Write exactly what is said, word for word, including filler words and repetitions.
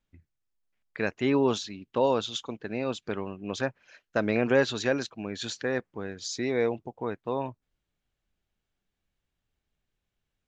creativos y todos esos contenidos, pero no sé, también en redes sociales, como dice usted, pues sí, veo un poco de todo.